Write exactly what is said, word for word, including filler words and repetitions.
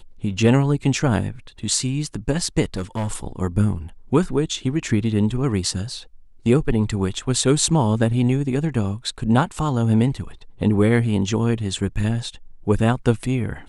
he generally contrived to seize the best bit of offal or bone, with which he retreated into a recess, the opening to which was so small that he knew the other dogs could not follow him into it, and where he enjoyed his repast without the fear